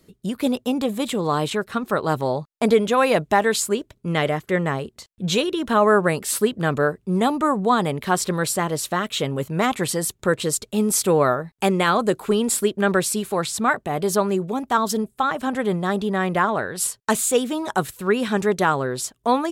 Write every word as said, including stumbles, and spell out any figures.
you can individualize your comfort level and enjoy a better sleep night after night. J D Power ranks Sleep Number number one in customer satisfaction with mattresses purchased in-store. And now the Queen Sleep Number C four Smart Bed is only one thousand five hundred ninety-nine dollars, a saving of three hundred dollars, only